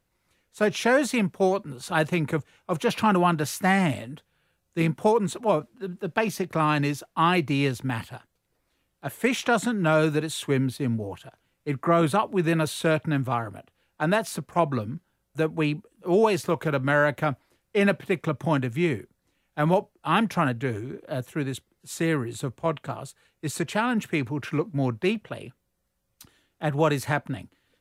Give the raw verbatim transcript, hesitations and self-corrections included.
So it shows the importance, I think, of, of just trying to understand the importance. Well, the, the basic line is ideas matter. A fish doesn't know that it swims in water. It grows up within a certain environment. And that's the problem, that we always look at America in a particular point of view. And what I'm trying to do uh, through this series of podcasts is to challenge people to look more deeply at what is happening.